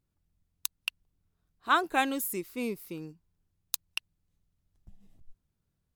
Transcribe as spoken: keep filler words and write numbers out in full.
Hankra no si mfimfini.